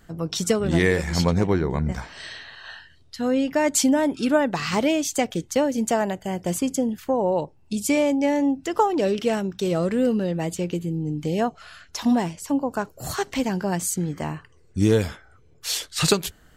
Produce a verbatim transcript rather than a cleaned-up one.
한번 기적을 예, 한번 해보려고 합니다. 네. 저희가 지난 일월 말에 시작했죠. 진짜가 나타났다 시즌 사. 이제는 뜨거운 열기와 함께 여름을 맞이하게 됐는데요. 정말 선거가 코앞에 다가왔습니다. 예, 사전